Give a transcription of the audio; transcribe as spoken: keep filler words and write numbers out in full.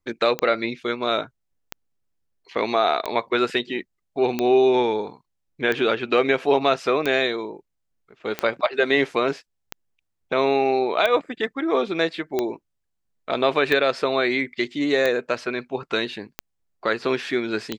Então, pra mim, foi uma, foi uma, uma coisa assim que formou, me ajudou, ajudou a minha formação, né? Eu, foi, faz parte da minha infância. Então, aí eu fiquei curioso, né? Tipo, a nova geração aí, o que que é, tá sendo importante? Quais são os filmes, assim,